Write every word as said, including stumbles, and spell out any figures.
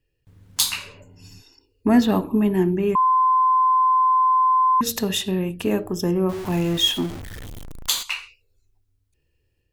Mwezi wa kumi na mbili Kristo husherehekea kuzaliwa kwa Yesu.